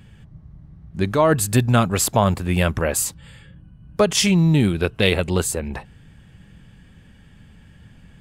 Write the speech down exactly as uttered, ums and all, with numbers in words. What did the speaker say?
The guards did not respond to the Empress, but she knew that they had listened.